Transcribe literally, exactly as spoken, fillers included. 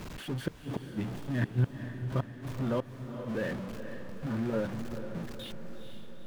في الفيلم دي يعني اللي هو ده يعني